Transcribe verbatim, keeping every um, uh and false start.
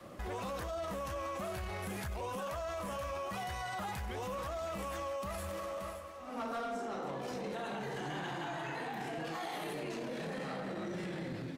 하나